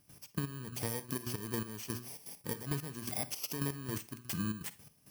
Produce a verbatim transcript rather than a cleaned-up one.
Tageles oder was. Da muss man sich abstimmen, es gibt